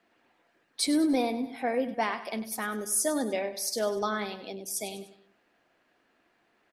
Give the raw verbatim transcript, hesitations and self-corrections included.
Two men hurried back and found the cylinder still lying in the same